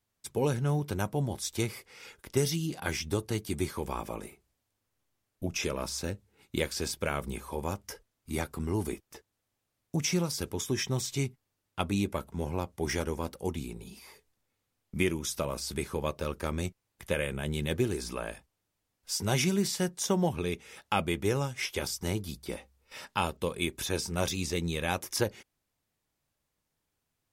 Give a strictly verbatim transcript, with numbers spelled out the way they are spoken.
spolehnout na pomoc těch, kteří až doteď vychovávali. Učila se, jak se správně chovat, jak mluvit. Učila se poslušnosti, aby ji pak mohla požadovat od jiných. Vyrůstala s vychovatelkami, které na ní nebyly zlé. Snažili se, co mohli, aby byla šťastné dítě. A to i přes nařízení rádce,